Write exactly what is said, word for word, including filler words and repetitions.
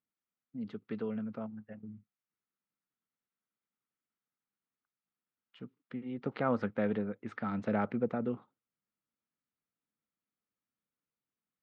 नहीं, चुप्पी तोड़ने में तो आप मजा आएगी। चुप्पी तो क्या हो सकता है फिर? इसका आंसर आप ही बता दो।